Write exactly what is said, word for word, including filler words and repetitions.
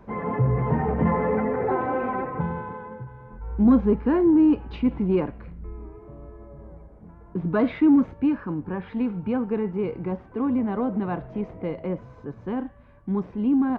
Музыкальный четверг. С большим успехом прошли в Белгороде гастроли народного артиста СССР Муслима